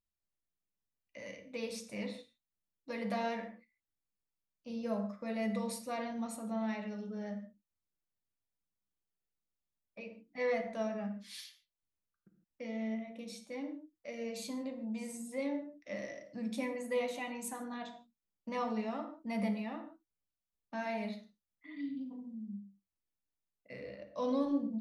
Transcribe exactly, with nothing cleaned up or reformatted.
e, değiştir. Böyle daha e, yok. Böyle dostların masadan ayrıldığı. E, evet doğru. E, geçtim. E, şimdi bizim e, ülkemizde yaşayan insanlar ne oluyor? Ne deniyor? Hayır. E, onun